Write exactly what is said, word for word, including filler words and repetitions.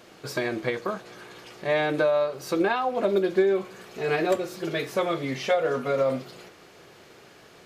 sandpaper. And uh, so now what I'm going to do, and I know this is going to make some of you shudder, but um,